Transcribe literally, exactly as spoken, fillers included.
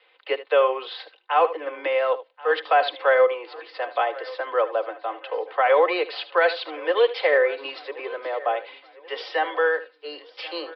get those out in the mail. First class and priority needs to be sent by December eleventh, I'm told. Priority Express Military needs to be in the mail by December eighteenth.